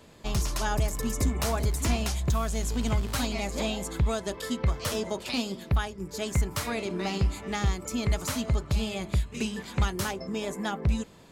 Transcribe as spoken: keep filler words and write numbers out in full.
Wild ass beast too hard to tame. Tarzan swinging on you plain ass James. Brother keeper, Abel Cain. Fighting Jason, Freddy, man. nine ten, never sleep again. Be my nightmares, not beautiful.